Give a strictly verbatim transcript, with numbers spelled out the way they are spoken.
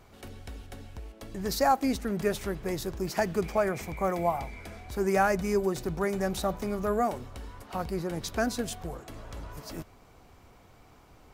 The Southeastern District basically had good players for quite a while, so the idea was to bring them something of their own. Hockey's an expensive sport. It's,